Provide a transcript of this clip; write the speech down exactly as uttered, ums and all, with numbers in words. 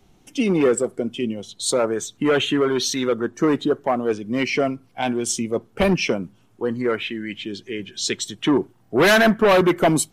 fifteen years of continuous service, he or she will receive a gratuity upon resignation and receive a pension when he or she reaches age sixty-two. Where an employee becomes